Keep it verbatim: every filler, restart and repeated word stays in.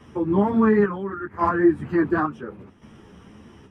So normally in older Ducatis, you can't downshift.